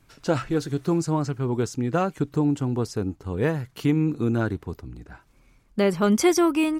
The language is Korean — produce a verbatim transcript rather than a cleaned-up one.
자, 이어서 교통 상황 살펴보겠습니다. 교통정보센터의 김은하 리포터입니다. 네, 전체적인